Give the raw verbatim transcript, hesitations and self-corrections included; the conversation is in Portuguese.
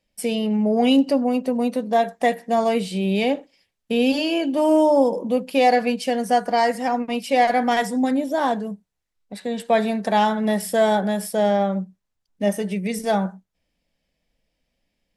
Sim, muito, muito, muito da tecnologia e do, do que era vinte anos atrás realmente era mais humanizado. Acho que a gente pode entrar nessa, nessa, nessa divisão.